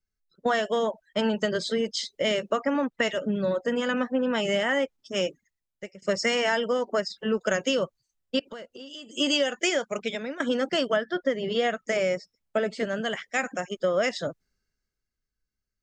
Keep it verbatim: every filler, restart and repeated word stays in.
juego en Nintendo Switch eh, Pokémon, pero no tenía la más mínima idea de que, de que fuese algo pues lucrativo y, pues, y, y y divertido, porque yo me imagino que igual tú te diviertes coleccionando las cartas y todo eso.